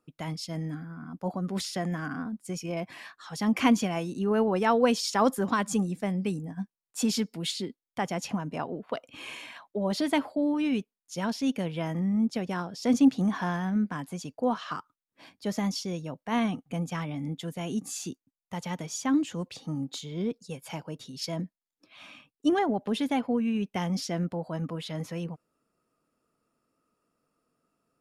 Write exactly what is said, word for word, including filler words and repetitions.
单身啊，不婚不生啊，这些好像看起来以为我要为少子化尽一份力呢，其实不是，大家千万不要误会。我是在呼吁，只要是一个人就要身心平衡，把自己过好，就算是有伴跟家人住在一起，大家的相处品质也才会提升。因为我不是在呼吁单身不婚不生，所以我